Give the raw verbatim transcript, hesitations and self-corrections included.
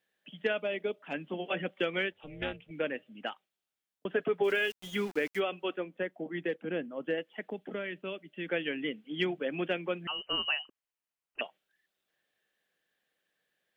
비자 발급 간소화 협정을 전면 중단했습니다. 호세프 보렐 이유 외교안보 정책 고위 대표는 어제 체코 프라하에서 이틀간 열린 이유 외무장관 회의에서